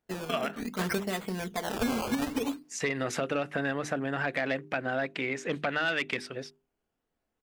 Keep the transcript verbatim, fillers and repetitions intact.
con que sea sin empanada. Sí, nosotros tenemos al menos acá la empanada que es empanada de queso, es.